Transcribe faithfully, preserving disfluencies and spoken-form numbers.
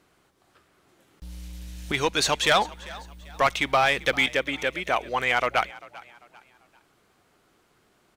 We hope this helps you out. Brought to you by w w w dot one a auto dot com.